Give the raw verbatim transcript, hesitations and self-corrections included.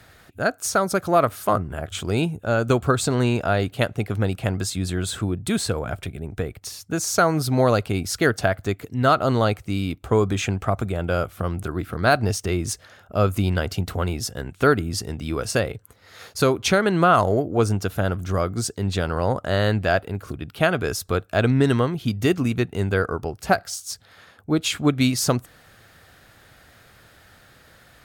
That sounds like a lot of fun, actually, uh, though personally I can't think of many cannabis users who would do so after getting baked. This sounds more like a scare tactic, not unlike the prohibition propaganda from the Reefer Madness days of the nineteen twenties and thirties in the U S A. So Chairman Mao wasn't a fan of drugs in general, and that included cannabis, but at a minimum he did leave it in their herbal texts, which would be something